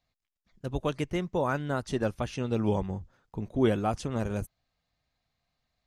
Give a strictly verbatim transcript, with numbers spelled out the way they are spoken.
Dopo qualche tempo Anna cede al fascino dell'uomo, con cui allaccia una relazione.